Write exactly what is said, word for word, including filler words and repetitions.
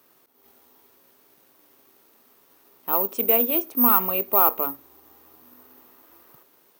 А у тебя есть мама и папа?